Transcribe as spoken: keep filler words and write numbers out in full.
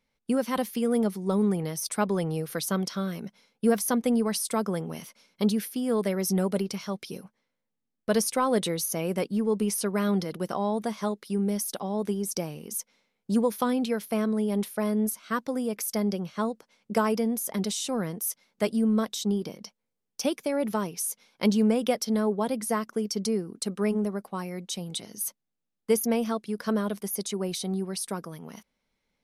You have had a feeling of loneliness troubling you for some time. You have something you are struggling with, and you feel there is nobody to help you. But astrologers say that you will be surrounded with all the help you missed all these days. You will find your family and friends happily extending help, guidance, and assurance that you much needed. Take their advice, and you may get to know what exactly to do to bring the required changes. This may help you come out of the situation you were struggling with.